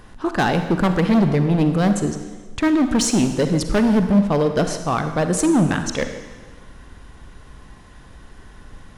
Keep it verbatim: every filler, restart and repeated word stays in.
Hawkeye, who comprehended their meaning glances, turned and perceived that his party had been followed thus far by the singing master.